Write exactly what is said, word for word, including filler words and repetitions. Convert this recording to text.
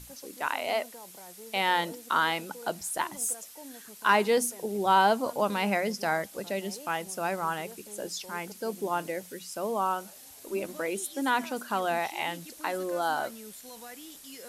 diet, and I'm obsessed. I just love when my hair is dark, which I just find so ironic because I was trying to go blonder for so long. But we embraced the natural color, and I love